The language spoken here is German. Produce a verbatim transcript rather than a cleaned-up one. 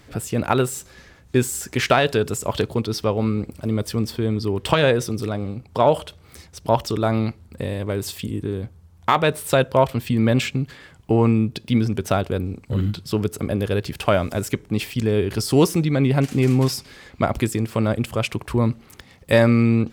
passieren. Alles ist gestaltet. Das auch der Grund ist, warum Animationsfilm so teuer ist und so lange braucht. Es braucht so lange, äh, weil es viel Arbeitszeit braucht von vielen Menschen. Und die müssen bezahlt werden. Mhm. Und so wird es am Ende relativ teuer. Also es gibt nicht viele Ressourcen, die man in die Hand nehmen muss, mal abgesehen von der Infrastruktur. Ähm,